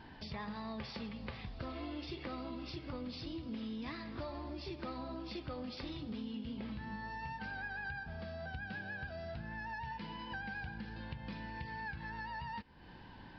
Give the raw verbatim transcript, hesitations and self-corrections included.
消息，恭喜恭喜恭喜你呀！恭喜恭喜恭喜你！